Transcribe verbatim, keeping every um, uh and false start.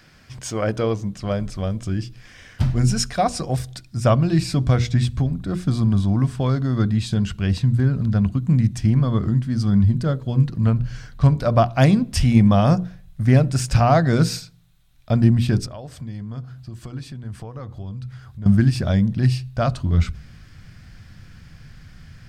zweitausendzweiundzwanzig. Und es ist krass, oft sammle ich so ein paar Stichpunkte für so eine Solo-Folge, über die ich dann sprechen will, und dann rücken die Themen aber irgendwie so in den Hintergrund und dann kommt aber ein Thema während des Tages, an dem ich jetzt aufnehme, so völlig in den Vordergrund, und dann will ich eigentlich darüber sprechen.